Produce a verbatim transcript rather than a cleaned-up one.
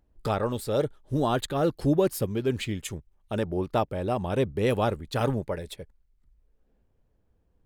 કારણોસર, હું આજકાલ ખૂબ જ સંવેદનશીલ છું અને બોલતા પહેલા મારે બે વાર વિચારવું પડે છે.